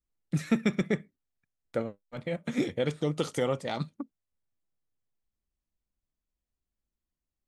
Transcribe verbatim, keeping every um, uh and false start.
تمانية. يا ريت قلت اختيارات يا عم.